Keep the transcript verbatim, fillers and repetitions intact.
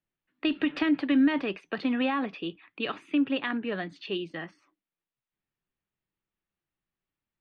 They pretend to be medics, but in reality, they are simply ambulance chasers.